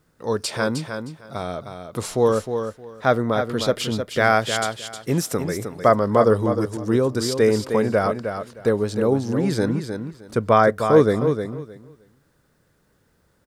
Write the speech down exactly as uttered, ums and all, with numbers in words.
or ten, or ten uh, uh, before, before having my having perception, my perception dashed, dashed instantly, instantly by my mother, who mother, with who real with disdain, disdain pointed, pointed out, out there was there no was reason, reason to buy, to buy clothing, clothing